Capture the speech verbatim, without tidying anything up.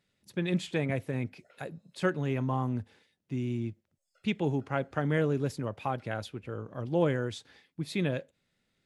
It's been interesting, I think, certainly among the people who pri- primarily listen to our podcast, which are, are lawyers. We've seen a